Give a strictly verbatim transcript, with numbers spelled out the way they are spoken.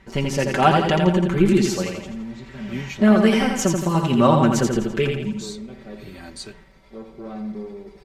things that God had done with them previously. Now, they had some foggy moments of the big